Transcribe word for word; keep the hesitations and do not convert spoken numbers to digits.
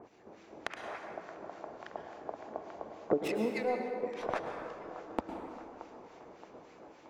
Почему не работает?